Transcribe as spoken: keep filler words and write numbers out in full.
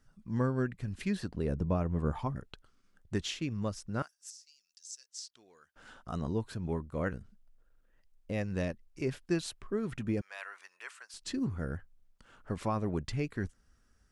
murmured confusedly at the bottom of her heart that she must not seem to set store on the Luxembourg garden, and that if this proved to be a matter of indifference to her, her father would take her